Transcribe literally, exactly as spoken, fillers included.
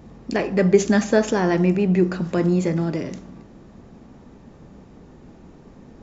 like the businesses lah like maybe build companies and all that